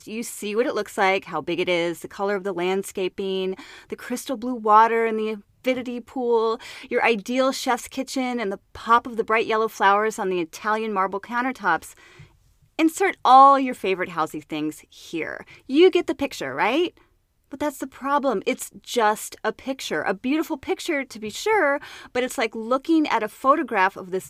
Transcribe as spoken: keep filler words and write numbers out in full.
You see what it looks like, how big it is, the color of the landscaping, the crystal blue water and the infinity pool, your ideal chef's kitchen, and the pop of the bright yellow flowers on the Italian marble countertops. Insert all your favorite housey things here. You get the picture, right? But that's the problem. It's just a picture. A beautiful picture, to be sure, but it's like looking at a photograph of this